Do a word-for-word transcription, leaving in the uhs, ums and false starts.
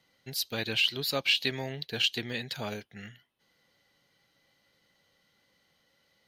uns bei der Schlussabstimmung der Stimme enthalten.